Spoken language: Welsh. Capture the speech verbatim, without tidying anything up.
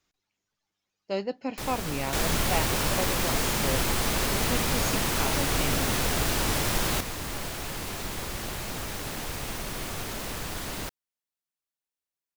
Doedd y perfformiad yn bell o ddiflasu, nid yw'r pwysicaf yn hyn.